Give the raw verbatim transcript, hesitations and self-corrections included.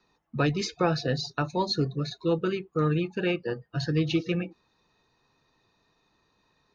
By this process, a falsehood was globally proliferated as a legitimate